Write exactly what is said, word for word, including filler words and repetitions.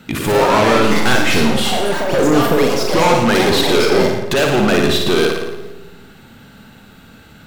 for our own actions. God made us do it, or the devil made us do it.